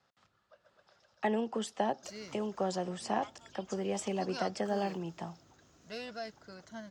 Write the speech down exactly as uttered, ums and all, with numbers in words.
En un costat té un cos adossat que podria ser l'habitatge de l'ermita.